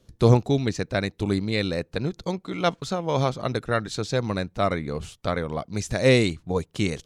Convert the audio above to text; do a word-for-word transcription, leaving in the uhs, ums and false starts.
tuohon kummisetäni tuli mieleen, että nyt on kyllä Savo House Undergroundissa semmoinen tarjous tarjolla, mistä ei voi kieltää.